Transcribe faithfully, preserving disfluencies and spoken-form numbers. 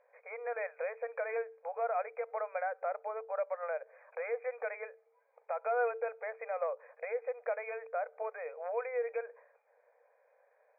இந்நிலையில் ரேஷன் கடையில் புகார் அளிக்கப்படும் என தற்போது கூறப்பட்டுள்ளனர். ரேஷன் கடையில் தகவல் பேசினாலோ ரேஷன் கடையில் தற்போது ஊழியர்கள்